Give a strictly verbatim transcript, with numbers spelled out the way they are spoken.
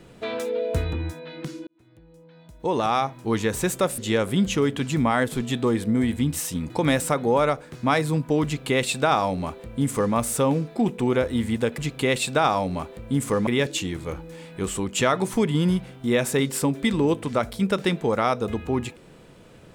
Olá, hoje é sexta-feira, dia vinte e oito de março de dois mil e vinte e cinco. Começa agora mais um podcast da Alma. Informação, cultura e vida. Podcast da Alma. Informa criativa. Eu sou o Thiago Furini e essa é a edição piloto da quinta temporada do podcast.